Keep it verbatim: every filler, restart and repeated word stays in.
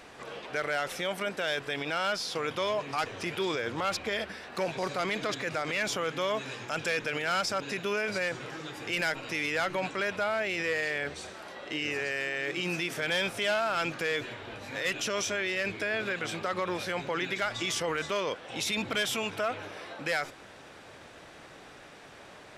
de reacción frente a determinadas, sobre todo, actitudes, más que comportamientos, que también, sobre todo, ante determinadas actitudes de inactividad completa y de, y de indiferencia ante hechos evidentes de presunta corrupción política y, sobre todo, y sin presunta, de